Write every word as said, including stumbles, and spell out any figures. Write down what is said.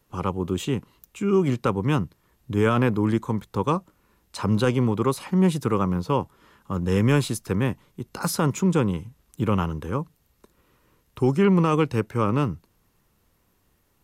바라보듯이 쭉 읽다 보면 뇌 안의 논리 컴퓨터가 잠자기 모드로 살며시 들어가면서 내면 시스템에 이 따스한 충전이 일어나는데요. 독일 문학을 대표하는